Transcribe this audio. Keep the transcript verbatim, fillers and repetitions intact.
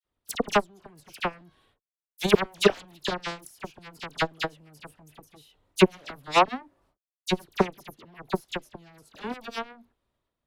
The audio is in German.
versuchen zu schauen, wie haben wir eigentlich damals zwischen neunzehnhundertdreiunddreißig und neunzehnhundertfünfundvierzig Dinge erworben. Dieses Projekt ist jetzt im August letzten Jahres zu Ende gegangen.